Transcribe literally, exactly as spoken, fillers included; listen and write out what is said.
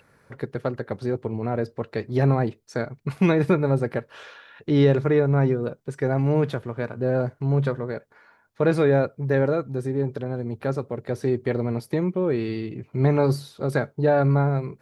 porque te falta capacidad pulmonar, es porque ya no hay, o sea, no hay de dónde más sacar. Y el frío no ayuda, es que da mucha flojera, de verdad, mucha flojera. Por eso ya de verdad decidí entrenar en mi casa porque así pierdo menos tiempo y menos, o sea, ya más,